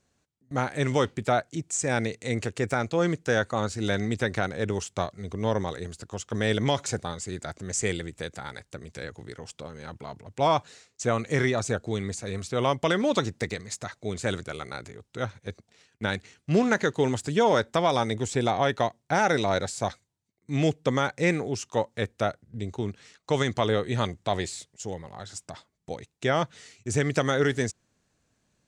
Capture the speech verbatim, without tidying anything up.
mä en voi pitää itseäni enkä ketään toimittajakaan silleen mitenkään edusta niin kuin normaali ihmistä, koska meille maksetaan siitä, että me selvitetään, että miten joku virus toimii ja bla bla bla. Se on eri asia kuin missä ihmiset, joilla on paljon muutakin tekemistä kuin selvitellä näitä juttuja. Et näin. Mun näkökulmasta joo, että tavallaan niin kuin sillä aika äärilaidassa, mutta mä en usko, että niin kuin kovin paljon ihan tavis suomalaisesta poikkeaa. Ja se, mitä mä yritin